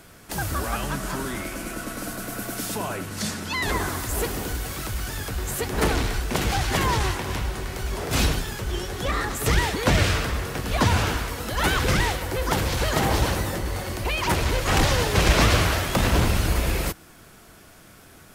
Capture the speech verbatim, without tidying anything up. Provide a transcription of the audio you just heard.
Round three. Fight. Sit. Sit.